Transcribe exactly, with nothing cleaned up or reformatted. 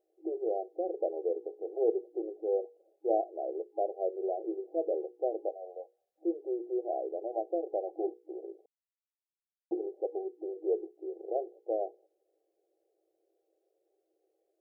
tiheään kartanoverkoston muodostumiseen, ja näille parhaimmillaan yli sadalle kartanolle syntyikin aivan oma kartanokulttuuri. Kulmissa puhuttiin tietysti ranskaa,